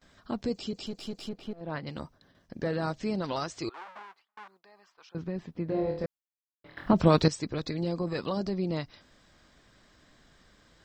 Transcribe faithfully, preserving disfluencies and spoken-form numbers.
a pet hiljada je ranjeno. Gaddafi je na vlasti u hiljadu devetsto šezdeset devete. a protesti protiv njegove vladavine